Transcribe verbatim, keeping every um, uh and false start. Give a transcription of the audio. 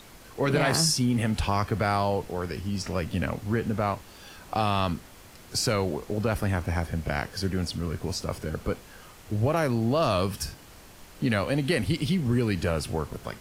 or that yeah. I've seen him talk about, or that he's like, you know, written about. Um, so we'll definitely have to have him back because they're doing some really cool stuff there. But what I loved, you know, and again, he, he really does work with like